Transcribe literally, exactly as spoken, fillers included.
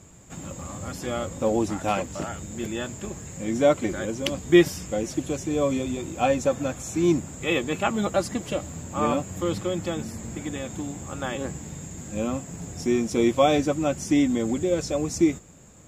I say a thousand times. A billion too. Exactly. That's what. This. Because scripture say, oh, your, your eyes have not seen. Yeah, yeah, they can bring up that scripture. Um, yeah. First Corinthians, I think there two and nine. Yeah. You know? See, so if eyes have not seen, man, we there and we see